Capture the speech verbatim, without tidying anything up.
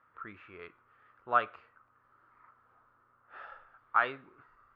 appreciate. Like, I